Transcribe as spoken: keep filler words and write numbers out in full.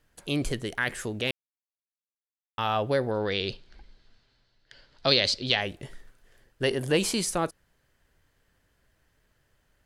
into the actual game. Uh, where were we? Oh yes, yeah. Lacey's thoughts.